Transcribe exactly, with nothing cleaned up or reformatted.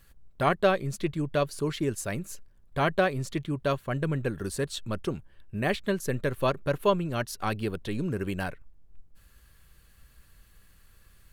Tata institute of social science, Tata institute of fundamental research மற்றும் national centre for performing arts ஆகியவற்றையும் நிறுவினார்.